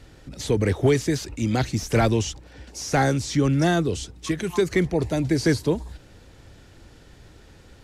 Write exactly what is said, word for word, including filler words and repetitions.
sobre jueces y magistrados sancionados. Cheque usted qué importante es esto.